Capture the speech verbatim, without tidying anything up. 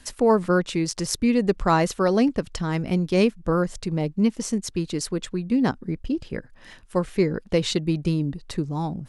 four virtues disputed the prize for a length of time and gave birth to magnificent speeches which we do not repeat here, for fear they should be deemed too long.